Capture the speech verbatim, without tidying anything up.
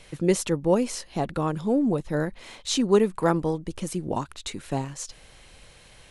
If Mister Boyce had gone home with her, she would have grumbled because he walked too fast.